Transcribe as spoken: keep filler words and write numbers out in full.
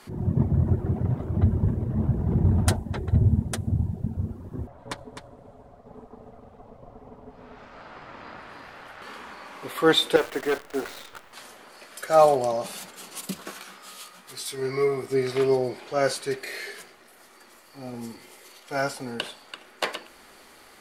The first step to get this cowl off is to remove these little plastic um, fasteners